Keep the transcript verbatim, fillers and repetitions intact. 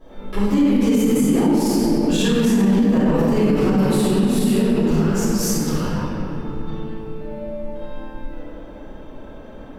Pour débuter cette séance, je vous invite à porter votre attention sur votre axe central.